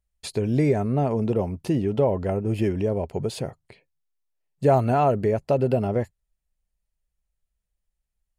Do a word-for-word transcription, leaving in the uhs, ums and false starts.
syster Lena under de tio dagar då Julia var på besök. Janne arbetade denna vecka